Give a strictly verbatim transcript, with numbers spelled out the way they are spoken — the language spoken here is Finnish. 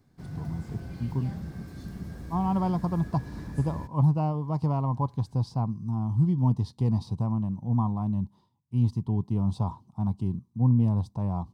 Niin kun, mä oon aina välillä katsonut, että, että onhan tämä Väkevä elämä podcast tässä hyvinvointiskenessä tämmöinen omanlainen instituutionsa, ainakin mun mielestä, ja